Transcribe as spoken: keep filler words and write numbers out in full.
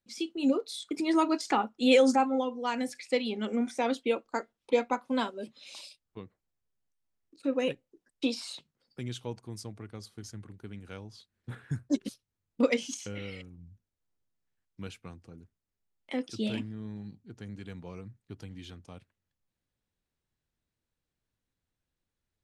cinco minutos e tinhas logo atestado. E eles davam logo lá na secretaria, não, não precisavas preocupar, preocupar com nada. Pô. Foi bem fixe. Tenho a escola de condução, por acaso, foi sempre um bocadinho reles. Pois. Uh, mas pronto, olha. É o que eu, é. tenho, eu tenho de ir embora, eu tenho de ir jantar.